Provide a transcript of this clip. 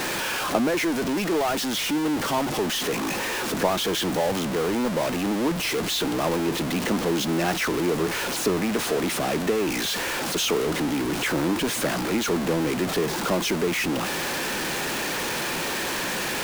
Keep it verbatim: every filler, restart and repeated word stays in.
a measure that legalizes human composting. The process involves burying the body in wood chips and allowing it to decompose naturally over thirty to forty-five days. The soil can be returned to families or donated to conservation.